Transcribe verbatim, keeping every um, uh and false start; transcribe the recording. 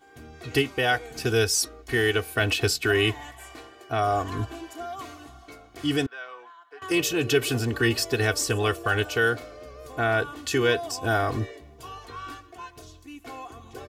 date back to this period of French history. Um, even though ancient Egyptians and Greeks did have similar furniture uh, to it, um,